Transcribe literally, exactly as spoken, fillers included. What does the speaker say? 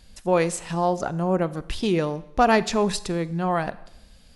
His voice held a note of appeal, but I chose to ignore it.